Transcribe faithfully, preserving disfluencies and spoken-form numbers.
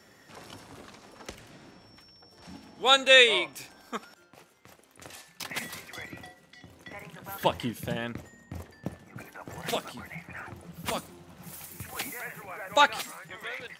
One day. Oh. Fuck you, fan. Fuck you. Fuck. Fuck.